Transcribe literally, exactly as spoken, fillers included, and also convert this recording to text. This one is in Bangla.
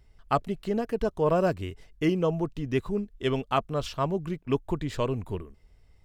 আপনি কেনাকাটা করার আগে এই নম্বরটি দেখুন এবং আপনার সামগ্রিক লক্ষ্যটি স্মরণ করুন।